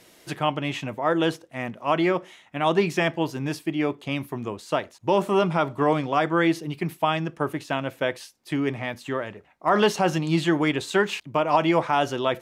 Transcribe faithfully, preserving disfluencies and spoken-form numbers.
It's a combination of Artlist and audio, and all the examples in this video came from those sites. Both of them have growing libraries, and you can find the perfect sound effects to enhance your edit. Artlist has an easier way to search, but audio has a lifetime